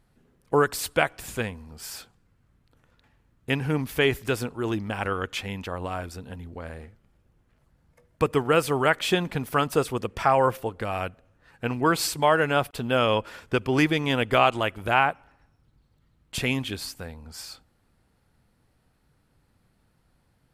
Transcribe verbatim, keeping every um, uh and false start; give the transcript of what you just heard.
or expect things, in whom faith doesn't really matter or change our lives in any way. But the resurrection confronts us with a powerful God, and we're smart enough to know that believing in a God like that changes things.